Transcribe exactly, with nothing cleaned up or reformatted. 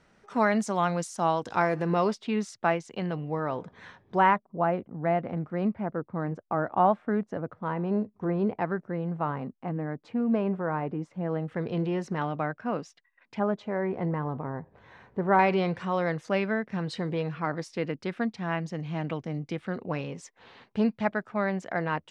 Corns, along with salt, are the most used spice in the world. Black, white, red, and green peppercorns are all fruits of a climbing green evergreen vine, and there are two main varieties hailing from India's Malabar coast, Tellicherry and Malabar. The variety in color and flavor comes from being harvested at different times and handled in different ways. Pink peppercorns are not